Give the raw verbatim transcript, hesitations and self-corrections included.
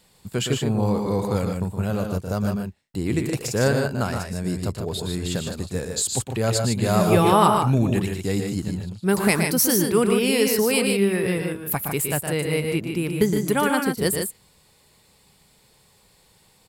försäkring och, och sköna funktionella och detta, men det är ju lite extra nice när vi tar på oss och vi känner oss lite sportiga, snygga och ja. moderiktiga i tiden. Men skämt åsido, det är, så är det ju faktiskt att det, det bidrar naturligtvis.